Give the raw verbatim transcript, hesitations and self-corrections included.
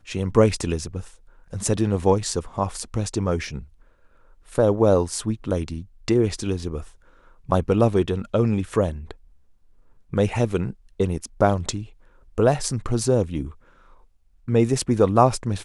She embraced Elizabeth, and said in a voice of half-suppressed emotion, "Farewell, sweet lady, dearest Elizabeth, my beloved and only friend. May heaven, in its bounty, bless and preserve you. May this be the last misfortune